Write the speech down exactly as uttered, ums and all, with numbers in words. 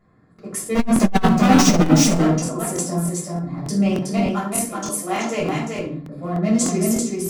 Experienced malfunction in the system, system had to make, to make unsuccessful landing, landing before ministry, ministry